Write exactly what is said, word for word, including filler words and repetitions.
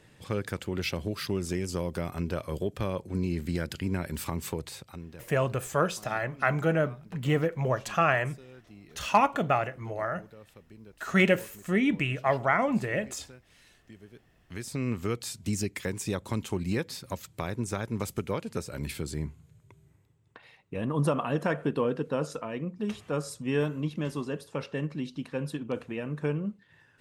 katholischer Hochschulseelsorger an der Europa-Uni Viadrina in Frankfurt an der failed the first time. I'm going to give it more time, talk about it more, create a freebie around it. Wie wir wissen, wird diese Grenze ja kontrolliert auf beiden Seiten. Was bedeutet das eigentlich für Sie? Ja, in unserem Alltag bedeutet das eigentlich, dass wir nicht mehr so selbstverständlich die Grenze überqueren können.